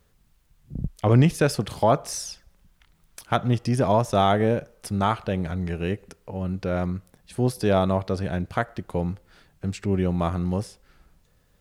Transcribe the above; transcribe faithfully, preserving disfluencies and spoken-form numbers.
Aber nichtsdestotrotz hat mich diese Aussage zum Nachdenken angeregt. Und ähm, ich wusste ja noch, dass ich ein Praktikum im Studium machen muss.